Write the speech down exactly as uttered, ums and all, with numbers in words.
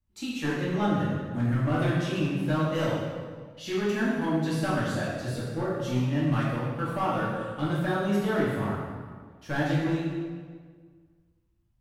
Teacher in London when her mother Jean fell ill. She returned home to Somerset to support Jean and Michael, her father, on the family's dairy farm. Tragically,